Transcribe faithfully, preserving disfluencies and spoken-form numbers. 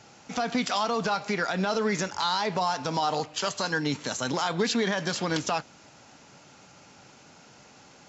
five P H auto dock feeder, another reason I bought the model just underneath this. I, I wish we had had this one in stock.